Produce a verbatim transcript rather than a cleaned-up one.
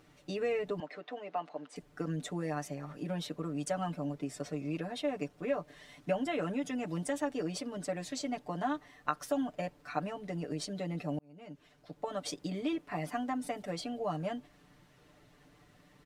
이외에도 뭐 교통위반 범칙금 조회하세요. 이런 식으로 위장한 경우도 있어서 유의를 하셔야겠고요. 명절 연휴 중에 문자 사기 의심 문자를 수신했거나 악성 앱 감염 등이 의심되는 경우에는 국번 없이 일일팔 상담센터에 신고하면